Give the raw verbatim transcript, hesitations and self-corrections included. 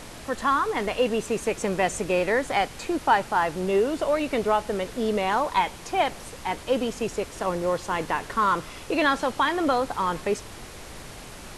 For Tom and the A B C six investigators at two five five news, or you can drop them an email at tips at A B C six on your side dot com. You can also find them both on Facebook.